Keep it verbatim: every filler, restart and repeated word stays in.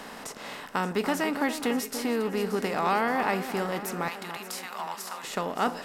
Um, because I encourage students to be who they are, I feel it's my duty to also show up